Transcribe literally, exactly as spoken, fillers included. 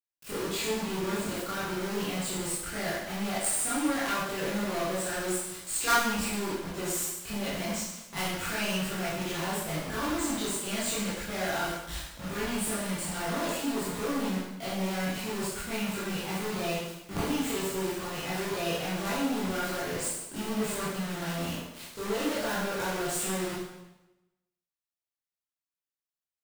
It would truly be worth it if God would really answer this prayer. And yet somewhere out there in the world, as I was struggling through this commitment and praying for my future husband, God wasn't just answering the prayer of bringing someone into my life. He was building a man who was praying for me every day, living faithfully for me every day, and writing me love letters, even before he knew my name. The way that God wrote our love story